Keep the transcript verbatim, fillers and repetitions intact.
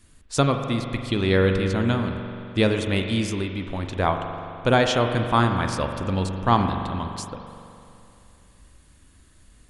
Some of these peculiarities are known, the others may easily be pointed out, but I shall confine myself to the most prominent amongst them.